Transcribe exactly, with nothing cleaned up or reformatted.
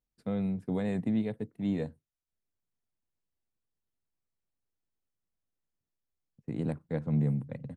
Son, se pone de típica festividad. Sí, las juegas son bien buenas.